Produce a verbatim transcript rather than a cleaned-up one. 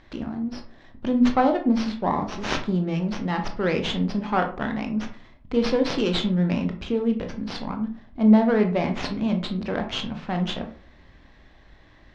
dealings. But in spite of Missus Wallace's schemings and aspirations and heart-burnings, the association remained a purely business one, and never advanced an inch in the direction of friendship.